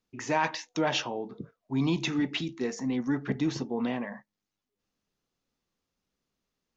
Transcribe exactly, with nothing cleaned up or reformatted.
exact threshold, we need to repeat this in a reproducible manner.